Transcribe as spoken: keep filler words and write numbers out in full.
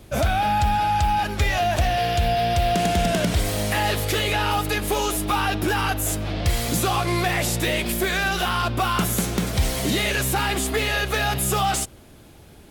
Hören wir hin! Elf Krieger auf dem Fußballplatz sorgen mächtig für Rabass. Jedes Heimspiel wird zur